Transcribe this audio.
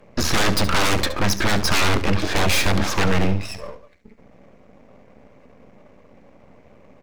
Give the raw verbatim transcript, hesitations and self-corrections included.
This led to chronic respiratory and facial deformities.